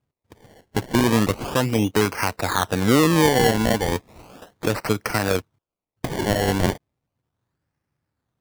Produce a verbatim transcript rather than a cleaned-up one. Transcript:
the feeling that something big had to happen one way or another just to kind of um,